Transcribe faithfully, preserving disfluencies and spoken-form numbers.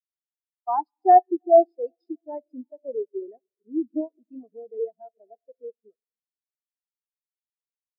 पाश्चात्तिकशैक्षिकचिन्तकरूपेण Rousseau इति महोदयः प्रवर्तते स्म।